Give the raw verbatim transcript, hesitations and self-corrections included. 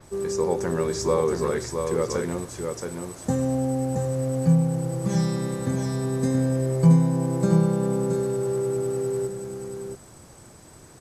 It's the whole thing really slow. It's like slow. Two outside notes, two outside notes.